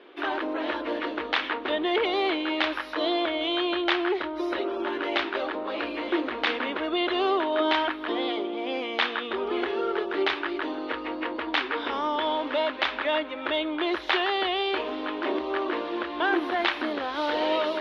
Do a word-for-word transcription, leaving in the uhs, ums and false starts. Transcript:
I'd rather than to hear you sing, sing my name the way you do. Baby, when we do our thing, when we do the things we do. Oh, baby girl, you make me sing. My sexy love.